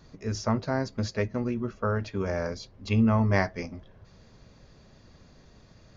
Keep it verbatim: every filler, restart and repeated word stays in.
is sometimes mistakenly referred to as genome mapping.